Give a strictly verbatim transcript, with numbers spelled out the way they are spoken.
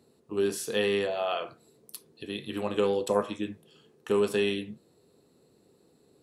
with a, uh, if, you, if you want to go a little dark, you could go with a